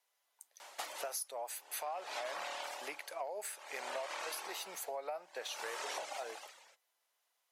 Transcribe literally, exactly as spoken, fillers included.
Das Dorf Pfahlheim liegt auf im nordöstlichen Vorland der Schwäbischen Alb.